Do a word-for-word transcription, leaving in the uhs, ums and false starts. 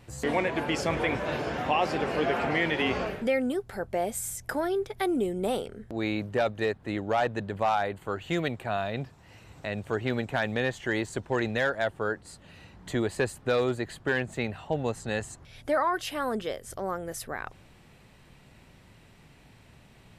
We want it to be something positive for the community. Their new purpose coined a new name. We dubbed it the Ride the Divide for Humankind, and for Humankind Ministries, supporting their efforts to assist those experiencing homelessness. There are challenges along this route.